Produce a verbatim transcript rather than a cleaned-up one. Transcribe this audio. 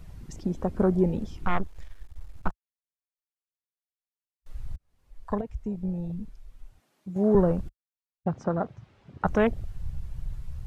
tak rodinných. A, a kolektivní vůli pracovat. A to je